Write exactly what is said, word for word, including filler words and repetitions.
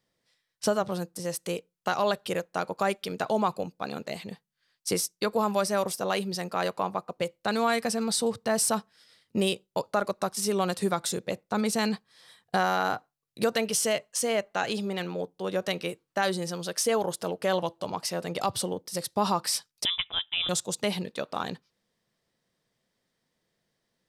sataprosenttisesti tai allekirjoittaako kaikki, mitä oma kumppani on tehnyt. Siis jokuhan voi seurustella ihmisen kanssa, joka on vaikka pettänyt aikaisemmassa suhteessa, niin tarkoittaako se silloin, että hyväksyy pettämisen? Öö, jotenkin se, se, että ihminen muuttuu jotenkin täysin semmoiseksi seurustelukelvottomaksi ja jotenkin absoluuttiseksi pahaksi, joskus tehnyt jotain.